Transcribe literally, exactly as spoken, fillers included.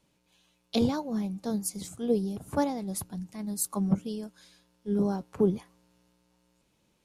El agua entonces fluye fuera de los pantanos como río Luapula.